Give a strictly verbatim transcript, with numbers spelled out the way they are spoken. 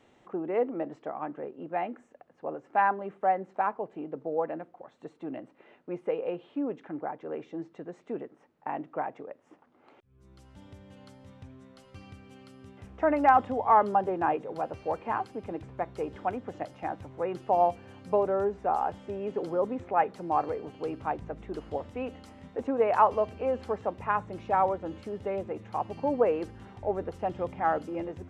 included Minister Andre Ebanks, as well as family, friends, faculty, the board, and of course the students. We say a huge congratulations to the students and graduates. Turning now to our Monday night weather forecast, we can expect a twenty percent chance of rainfall. Boaters' uh, seas will be slight to moderate with wave heights of two to four feet. The two-day outlook is for some passing showers on Tuesday as a tropical wave over the Central Caribbean is